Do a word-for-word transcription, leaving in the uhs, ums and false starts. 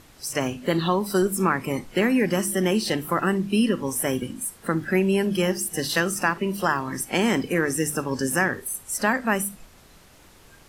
Stay, then Whole Foods Market. They're your destination for unbeatable savings. From premium gifts to show-stopping flowers and irresistible desserts. Start by...